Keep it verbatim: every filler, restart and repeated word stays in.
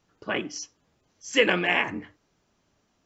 Place Cinnamon.